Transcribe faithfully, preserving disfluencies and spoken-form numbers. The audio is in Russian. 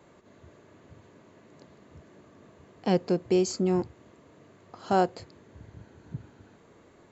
эту песню hot